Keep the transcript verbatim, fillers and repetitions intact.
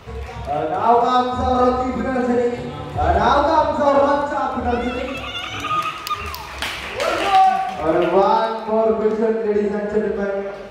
Naukam seorang benar sini. Naukam seorang cap benar sini. One more question, ladies and gentlemen.